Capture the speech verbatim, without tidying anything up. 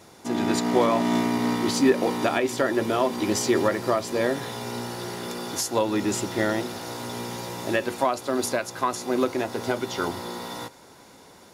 Into this coil, we see the ice starting to melt. You can see it right across there. It's slowly disappearing. And that defrost thermostat's constantly looking at the temperature.